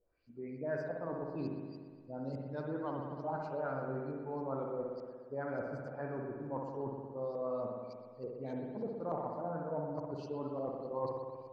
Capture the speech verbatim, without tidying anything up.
بإنجاز حتى لو بسيط. يعني ده بيبقى مستمتع شوية، يعني بيجيب جون ولا بي- بيعمل اسيست حلو، بيكون مبسوط. آه، يعني بكل استراحة، فاهم اللي هو من ضغط الشغل بقى، الدراسة.